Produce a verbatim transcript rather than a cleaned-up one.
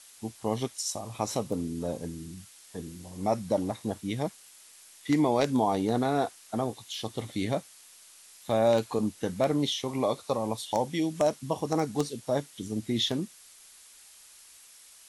وبروجكتس على حسب ال- ال- المادة اللي احنا فيها. في مواد معينة أنا ما كنتش شاطر فيها، فكنت برمي الشغل أكتر على أصحابي وباخد أنا الجزء بتاع البرزنتيشن.